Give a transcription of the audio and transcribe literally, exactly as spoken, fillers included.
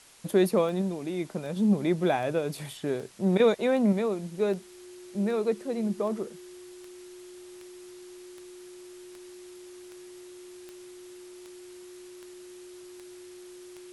追求，你努力可能是努力不来的，就是你没有，因为你没有一个你没有一个特定的标准。